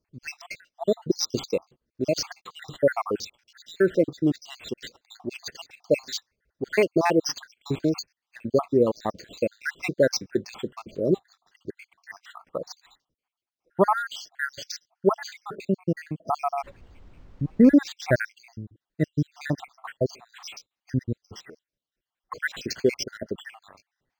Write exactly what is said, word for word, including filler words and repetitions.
all of this system, less than twenty-four hours, surface communications with taking place. What it matters to the business and what you else have to say. I think that's a good discipline for anyone to be in the process. First, what's your opinion about news tracking in the event of crisis in the industry? Crisis creates an opportunity.